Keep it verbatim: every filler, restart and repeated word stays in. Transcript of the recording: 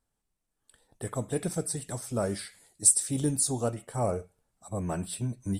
Der komplette Verzicht auf Fleisch ist vielen zu radikal, aber manchen nicht.